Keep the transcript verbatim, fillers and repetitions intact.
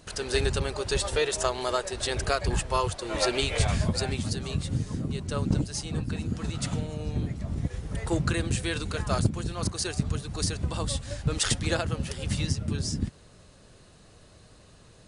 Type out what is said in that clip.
Estamos ainda também com o texto de férias, está uma data de gente cá, estão os paus, estão os amigos, os amigos dos amigos, e então estamos assim um bocadinho perdidos com, com o que queremos ver do cartaz. Depois do nosso concerto e depois do concerto de paus, vamos respirar, vamos reviews e depois...